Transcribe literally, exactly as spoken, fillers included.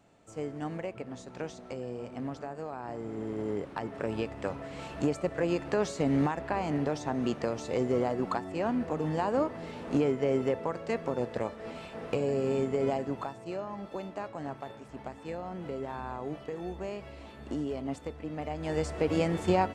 Es el nombre que nosotros eh, hemos dado al, al proyecto, y este proyecto se enmarca en dos ámbitos, el de la educación por un lado y el del deporte por otro. El de la educación cuenta con la participación de la U P V y en este primer año de experiencia